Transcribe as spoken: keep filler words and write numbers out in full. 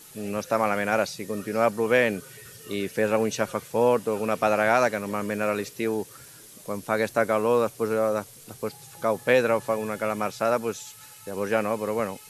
no està malament ara. Si continua plovent i fes algun xàfec fort o alguna pedregada, que normalment ara a l'estiu, quan fa aquesta calor, després, després cau pedra o fa una calamarsada, doncs, llavors ja no, però bueno,